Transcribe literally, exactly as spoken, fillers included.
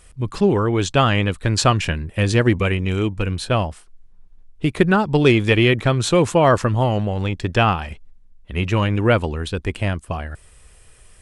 McClure was dying of consumption, as everybody knew but himself. He could not believe that he had come so far from home only to die, and he joined the revelers at the campfire.